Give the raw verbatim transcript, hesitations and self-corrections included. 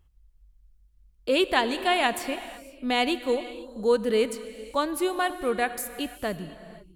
এই তালিকায় আছে ম্যারিকো, গোদরেজ, কনজ্যুমার প্রোডাক্টস ইত্যাদি।